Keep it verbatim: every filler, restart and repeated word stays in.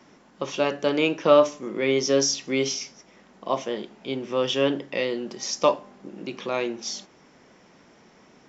A flattening curve raises risks of an inversion and stock declines.